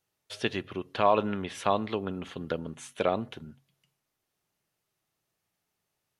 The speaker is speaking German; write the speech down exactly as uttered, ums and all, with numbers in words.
Die brutalen Misshandlungen von Demonstranten.